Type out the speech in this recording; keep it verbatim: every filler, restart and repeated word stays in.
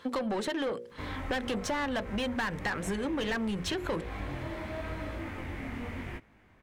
công bố chất lượng. Đoàn kiểm tra lập biên bản tạm giữ mười lăm nghìn chiếc khẩu